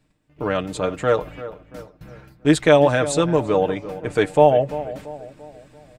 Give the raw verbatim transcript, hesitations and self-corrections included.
around inside the trailer. These cattle have some mobility. If they fall,